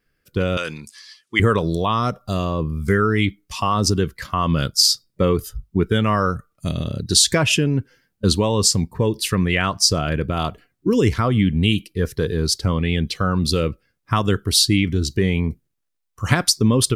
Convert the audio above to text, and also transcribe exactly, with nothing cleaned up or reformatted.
And we heard a lot of very positive comments, both within our uh, discussion, as well as some quotes from the outside about really how unique I F T A is, Tony, in terms of how they're perceived as being perhaps the most